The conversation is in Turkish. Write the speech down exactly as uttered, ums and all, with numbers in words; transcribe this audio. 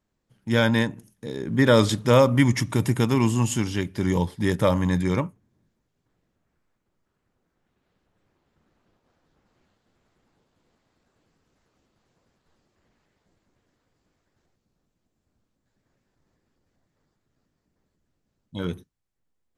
Yani e, birazcık daha bir buçuk katı kadar uzun sürecektir yol diye tahmin ediyorum. Evet.